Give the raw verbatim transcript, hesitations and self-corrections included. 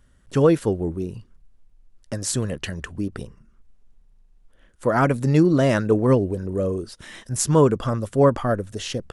Joyful were we, and soon it turned to weeping. For out of the new land a whirlwind rose, and smote upon the forepart of the ship,